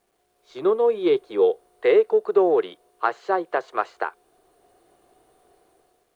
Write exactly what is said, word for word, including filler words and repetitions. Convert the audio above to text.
篠ノ井駅を定刻通り発車いたしました。